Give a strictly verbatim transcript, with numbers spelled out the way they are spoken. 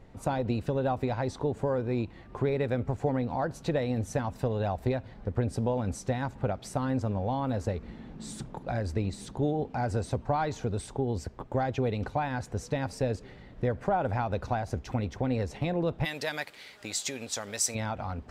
Inside the Philadelphia High School for the Creative and Performing Arts today in South Philadelphia. The principal and staff put up signs on the lawn as a as the school as a surprise for the school's graduating class. The staff says they're proud of how the class of twenty twenty has handled the pandemic. These students are missing out on